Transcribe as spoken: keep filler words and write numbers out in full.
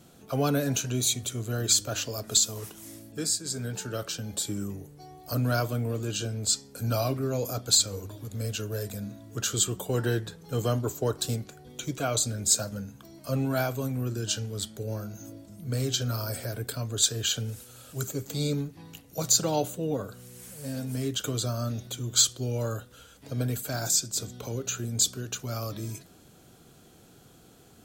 I want to introduce you to a very special episode. This is an introduction to Unraveling Religion's inaugural episode with Major Reagan, which was recorded November fourteenth, two thousand seven. Unraveling Religion was born. Mage and I had a conversation with the theme, what's it all for? And Mage goes on to explore the many facets of poetry and spirituality